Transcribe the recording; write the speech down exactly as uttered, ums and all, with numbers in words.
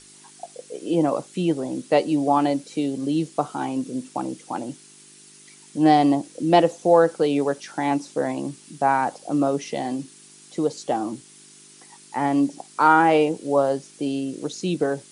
you know, a feeling that you wanted to leave behind in twenty twenty. And then metaphorically, you were transferring that emotion to a stone. And I was the receiver